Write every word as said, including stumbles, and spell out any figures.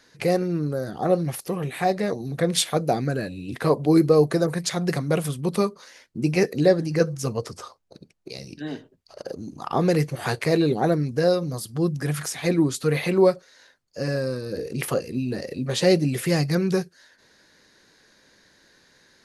كان عالم مفتوح الحاجة، وما كانش حد عملها الكاوبوي بقى وكده، ما كانش حد كان بيعرف يظبطها. دي جا- اللعبة دي جت ظبطتها يعني. مم. عملت محاكاة للعالم ده مظبوط، جرافيكس حلو وستوري حلوة. آه، الف... ال- المشاهد اللي فيها جامدة.